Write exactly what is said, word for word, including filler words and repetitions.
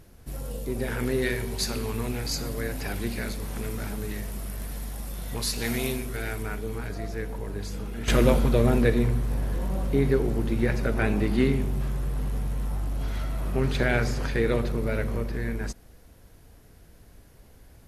عید همه مسلمانان است و باید تبریک عرض بکنم به همه مسلمین و مردم عزیز کردستان. انشاءالله خداوند در این عید عبودیت و بندگی اون چه از خیرات و برکات نصیب